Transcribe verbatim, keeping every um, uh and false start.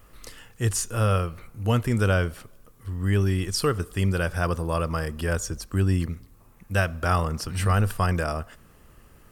It's uh, one thing that I've really, it's sort of a theme that I've had with a lot of my guests. It's really that balance of mm-hmm. trying to find out